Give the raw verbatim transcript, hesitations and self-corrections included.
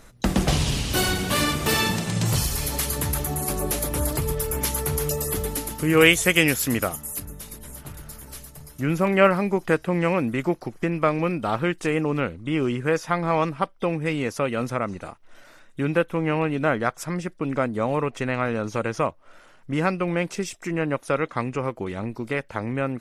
브이오에이 세계뉴스입니다. 윤석열 한국 대통령은 미국 국빈 방문 나흘째인 오늘 미 의회 상하원 합동회의에서 연설합니다. 윤 대통령은 이날 약 삼십 분간 영어로 진행할 연설에서 미 한동맹 칠십 주년 역사를 강조하고 양국의 당면